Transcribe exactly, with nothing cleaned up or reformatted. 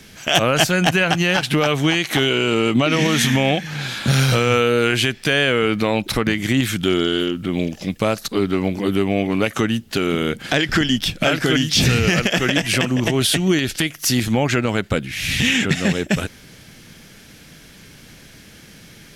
Alors, la semaine dernière, je dois avouer que malheureusement, euh, j'étais euh, dans, entre les griffes de, de mon compatre, de mon, de mon acolyte euh, alcoolique, alcoolique, euh, alcoolique Jean-Loup Grossou, et effectivement, je n'aurais pas dû. Je n'aurais pas.